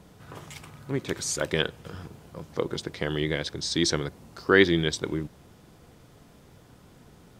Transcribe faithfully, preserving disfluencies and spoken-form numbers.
Let me take a second. I'll focus the camera. You guys can see some of the craziness that we've